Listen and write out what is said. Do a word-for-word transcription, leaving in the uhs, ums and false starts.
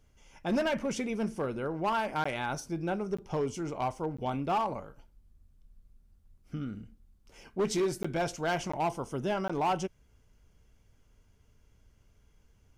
And then I push it even further. Why, I ask, did none of the posers offer one dollar? Hmm. Which is the best rational offer for them and logic?